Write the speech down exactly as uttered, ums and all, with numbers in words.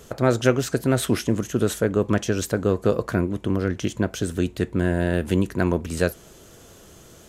Natomiast Grzegorz Schetyna słusznie wrócił do swojego macierzystego okręgu. Tu może liczyć na przyzwoity wynik na mobilizację.